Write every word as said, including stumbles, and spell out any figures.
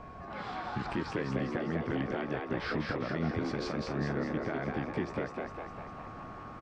il che sta indica, mentre l'Italia è cresciuta da venti a sessanta milioni di abitanti, il che sta